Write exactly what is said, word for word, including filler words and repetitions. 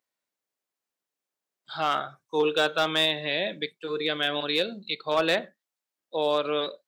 हाँ, कोलकाता में है विक्टोरिया मेमोरियल एक हॉल है और